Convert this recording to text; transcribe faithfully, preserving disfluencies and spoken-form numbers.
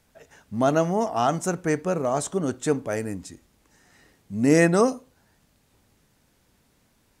మనము answer paper రాసుకుని వచ్చాం పైనుంచి. నేను